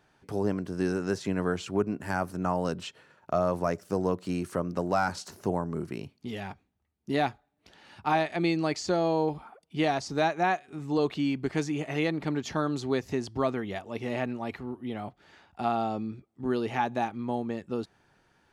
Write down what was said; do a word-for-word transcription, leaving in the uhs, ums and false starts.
pull him into the, this universe wouldn't have the knowledge of like the Loki from the last Thor movie. Yeah. Yeah. I, I mean, like, so, yeah, so that, that Loki, because he, he hadn't come to terms with his brother yet, like, they hadn't, like, you know, um, really had that moment, those